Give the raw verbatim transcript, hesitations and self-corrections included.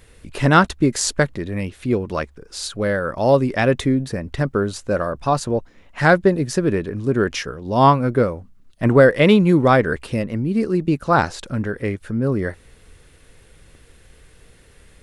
cannot be expected in a field like this, where all the attitudes and tempers that are possible have been exhibited in literature long ago, and where any new writer can immediately be classed under a familiar